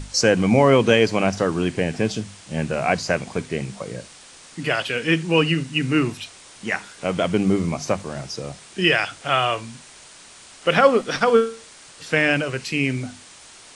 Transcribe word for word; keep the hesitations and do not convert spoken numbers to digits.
said Memorial Day is when I started really paying attention, and uh, I just haven't clicked in quite yet. Gotcha. It, well, you, you moved. Yeah, I've, I've been moving my stuff around, so. Yeah. Um, but how how is a fan of a team